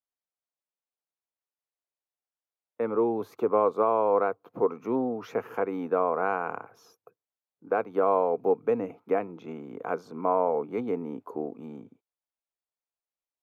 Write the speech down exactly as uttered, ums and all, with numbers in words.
امروز که بازارت پرجوش خریدار است، دریاب و بنه گنجی از مایه نیکویی.